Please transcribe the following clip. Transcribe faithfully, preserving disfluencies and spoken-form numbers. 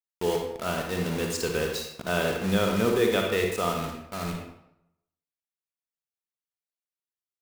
uh, in the midst of it. Uh, no, no big updates on, on